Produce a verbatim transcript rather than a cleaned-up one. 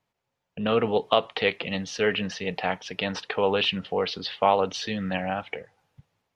A notable uptick in insurgency attacks against coalition forces followed soon thereafter.